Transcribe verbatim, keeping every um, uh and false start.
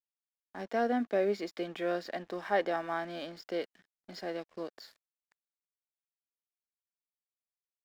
I tell them Paris is dangerous and to hide their money instead inside their clothes.